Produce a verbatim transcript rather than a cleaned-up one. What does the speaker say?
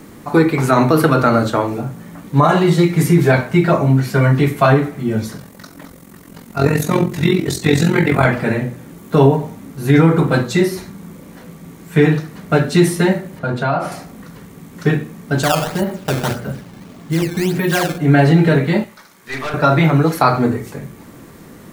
आपको एक एग्जांपल से बताना चाहूँगा। मान लीजिए किसी व्यक्ति का उम्र पचहत्तर ईयर्स है। अगर इसको हम थ्री स्टेजेस में डिवाइड करें तो ज़ीरो टू पच्चीस, फिर पच्चीस से पचास, फिर पचास से पचहत्तर, ये तीन फेज आप इमेजिन करके रिवर का भी हम लोग साथ में देखते हैं।